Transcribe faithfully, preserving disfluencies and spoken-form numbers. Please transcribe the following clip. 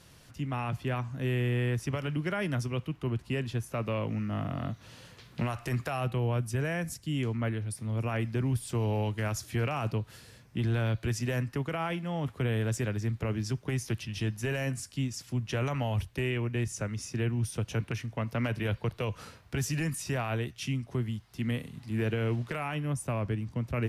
Mafia. E si parla di Ucraina soprattutto perché ieri c'è stato un, un attentato a Zelensky, o meglio c'è stato un raid russo che ha sfiorato il presidente ucraino. Il Corriere della Sera ad esempio proprio su questo ci dice: Zelensky sfugge alla morte, Odessa missile russo a centocinquanta metri dal corteo presidenziale, cinque vittime. Il leader ucraino stava per incontrare